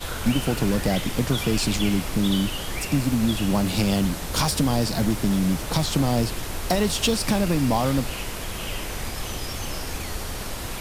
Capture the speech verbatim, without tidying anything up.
Beautiful to look at. The interface is really clean. It's easy to use with one hand. You customize everything you need to customize. And it's just kind of a modern